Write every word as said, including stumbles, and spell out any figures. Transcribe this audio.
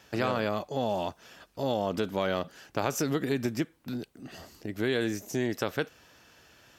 Ja, ja, ja, oh, oh, das war ja, da hast du wirklich, das gibt, ich will ja nicht zerfett,